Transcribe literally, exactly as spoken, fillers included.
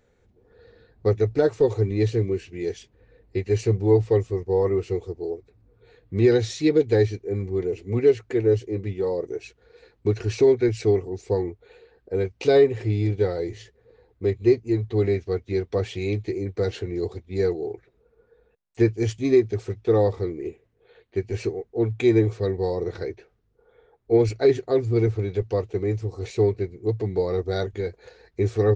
Wat 'n plek van genesing moes wees, het 'n simbool van verwaarlosing geword. Meer as sewe duisend inwoners, moeders, kinders en bejaardes, moet gesondheidsorg ontvang in 'n klein gehuurde huis met net een toilet wat deur pasiënte en personeel gedeel word. Dit is nie net 'n vertraging nie, dit is 'n ontkenning van waardigheid. Ons eis antwoorde van die Departement van Gesondheid en Openbare Werke en